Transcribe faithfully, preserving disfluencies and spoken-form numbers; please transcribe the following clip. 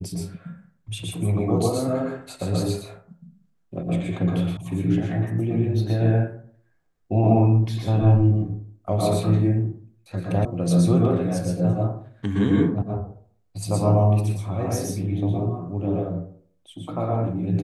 Ich habe Geburtstag, das heißt, ja, ich kriege viele Geschenke von mir und ähm, außerdem halt gleich, oder es wird jetzt Wetter. Mhm. Es war aber noch nicht zu heiß wie im Sommer oder zu kalt wie im